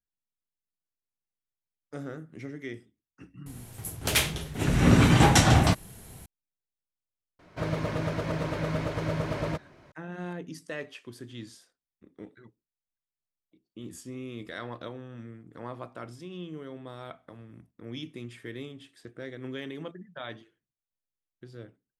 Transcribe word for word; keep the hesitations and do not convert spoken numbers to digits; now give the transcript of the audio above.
Aham, já joguei. Ah, estético, você diz. E sim, é, uma- é um, é um avatarzinho, é, uma, é um, é um item diferente que você pega, não ganha nenhuma habilidade. Pois é.